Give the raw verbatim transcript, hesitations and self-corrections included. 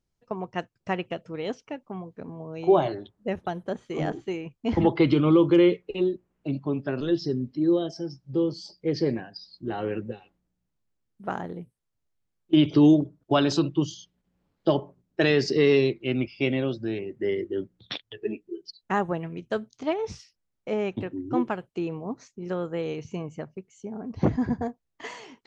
como ca- caricaturesca, como que muy ¿Cuál? de fantasía, Como, sí. como que yo no logré el, encontrarle el sentido a esas dos escenas, la verdad. Vale. ¿Y tú, cuáles son tus top tres eh, en géneros de, de, de- de películas? Ah, bueno, mi top tres, creo que Ujú. compartimos lo de ciencia ficción.